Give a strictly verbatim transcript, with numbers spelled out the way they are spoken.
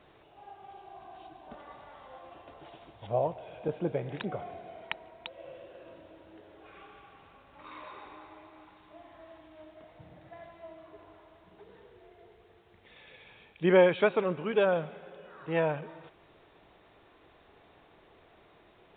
Wort des lebendigen Gottes. Liebe Schwestern und Brüder, der